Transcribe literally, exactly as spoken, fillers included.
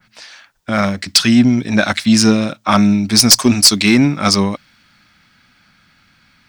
äh, getrieben, in der Akquise an Businesskunden zu gehen. Also